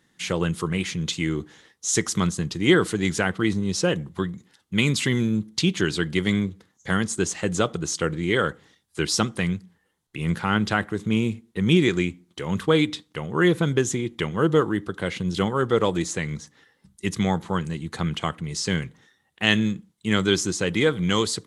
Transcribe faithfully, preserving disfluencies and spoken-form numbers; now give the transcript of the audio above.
shell information to you six months into the year for the exact reason you said. We're mainstream teachers are giving parents this heads up at the start of the year. If there's something, be in contact with me immediately. Don't wait. Don't worry if I'm busy. Don't worry about repercussions. Don't worry about all these things. It's more important that you come talk to me soon. And, you know, there's this idea of no